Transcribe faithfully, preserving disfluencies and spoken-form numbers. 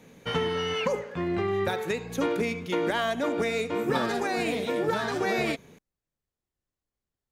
That little piggy ran away, run away, run away.